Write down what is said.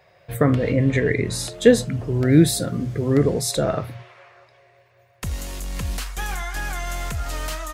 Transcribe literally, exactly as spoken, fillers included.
from the injuries. Just gruesome, brutal stuff.